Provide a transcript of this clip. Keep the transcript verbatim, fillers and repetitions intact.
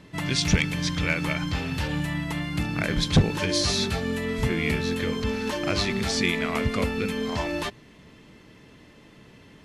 This trick is clever. I was taught this a few years ago. As you can see now, I've got them on